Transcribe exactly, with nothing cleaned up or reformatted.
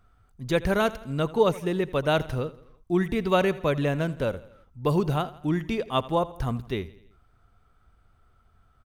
जठरात नको असलेले पदार्थ उलटीद्वारे पडल्यानंतर बहुधा उलटी आपोआप थांबते.